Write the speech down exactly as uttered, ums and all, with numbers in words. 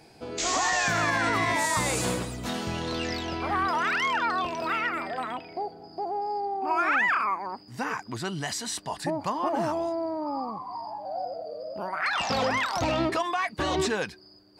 That was a lesser-spotted barn owl. Come back, Pilchard!